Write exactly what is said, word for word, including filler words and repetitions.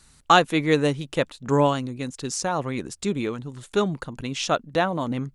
I figure that he kept drawing against his salary at the studio until the film company shut down on him.